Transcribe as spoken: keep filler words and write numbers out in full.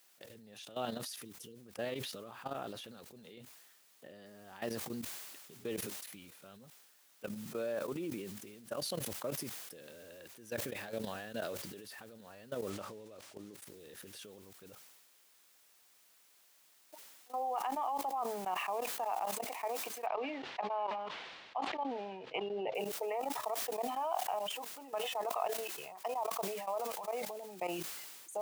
إني أشتغل على نفسي في التراك بتاعي بصراحة علشان أكون إيه، آآ عايز أكون perfect فيه فاهمة؟ طب قولي لي أنتِ أنتِ أصلًا فكرتِ ت تذاكري حاجة معيّنة أو تدرسي حاجة معيّنة والّا هو بقى كلّه في في الشغل وكده؟ هو أنا آه طبعًا حاولت أذاكر حاجات كتيرة أوي، أنا أصلًا ال الكلية اللي اتخرجت منها آآ شغلي ما لوش علاقة أي أي علاقة بيها ولا من قريب ولا من بعيد.